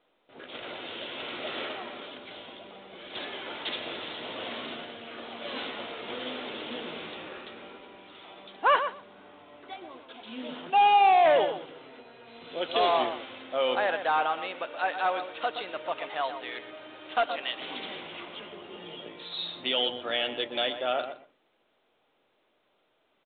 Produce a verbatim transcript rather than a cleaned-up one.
No! What killed uh, you? Oh. I had a dot on me, but I, I was touching the fucking hell, dude. Touching it. The old brand Ignite dot.